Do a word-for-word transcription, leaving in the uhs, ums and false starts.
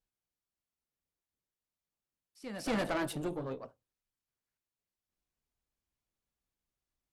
现在现在当然全中国都有了。